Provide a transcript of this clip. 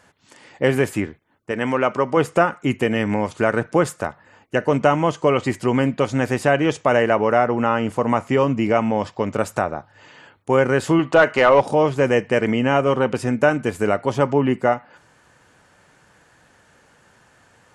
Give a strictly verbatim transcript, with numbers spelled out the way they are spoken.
Es decir, tenemos la propuesta y tenemos la respuesta. Ya contamos con los instrumentos necesarios para elaborar una información, digamos, contrastada. Pues resulta que a ojos de determinados representantes de la cosa pública,